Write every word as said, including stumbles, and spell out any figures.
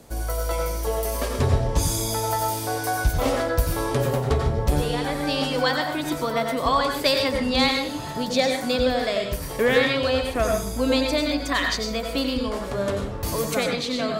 The other thing, the other principle that we always say as Nyani, we just never like run away from. We maintain the touch and the feeling of, uh, of traditional